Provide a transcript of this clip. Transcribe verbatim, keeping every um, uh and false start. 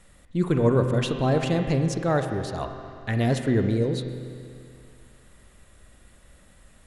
You can order a fresh supply of champagne and cigars for yourself. And as for your meals,